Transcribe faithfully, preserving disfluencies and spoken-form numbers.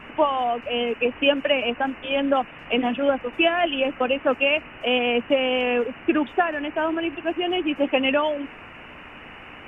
Eh, que siempre están pidiendo en ayuda social, y es por eso que eh, se cruzaron estas dos manifestaciones y se generó un